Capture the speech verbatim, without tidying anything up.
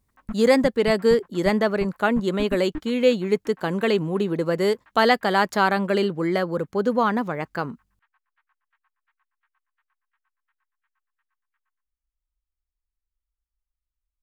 இறந்த பிறகு, இறந்தவரின் கண் இமைகளைக் கீழே இழுத்து கண்களை மூடிவிடுவது பல கலாச்சாரங்களில் உள்ள ஒரு பொதுவான வழக்கம்.